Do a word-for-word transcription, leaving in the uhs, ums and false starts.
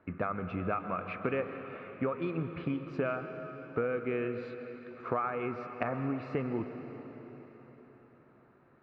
damage you that much. But if you're eating pizza, burgers, fries every single